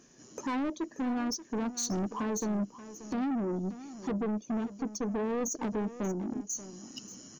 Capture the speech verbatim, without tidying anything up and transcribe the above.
Prior to Kumar's collection, Pai's own family had been connected to various other families.